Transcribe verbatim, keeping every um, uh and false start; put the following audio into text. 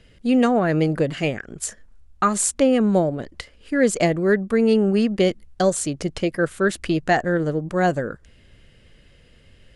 You know I'm in good hands. I'll stay a moment. Here is Edward bringing wee bit Elsie to take her first peep at her little brother.